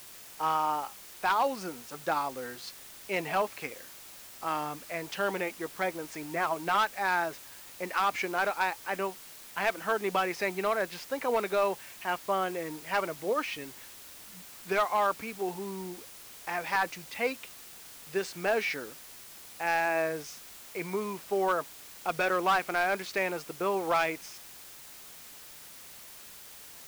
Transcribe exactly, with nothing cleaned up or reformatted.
uh, thousands of dollars in healthcare um, and terminate your pregnancy now, not as an option. I don't, I, I don't, I haven't heard anybody saying, you know what, I just think I want to go have fun and have an abortion. There are people who have had to take this measure as a move for a better life. And I understand, as the bill writes,